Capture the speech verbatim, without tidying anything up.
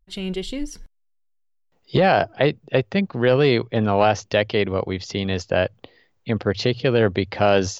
change issues? Yeah, I, I think really in the last decade, what we've seen is that in particular, because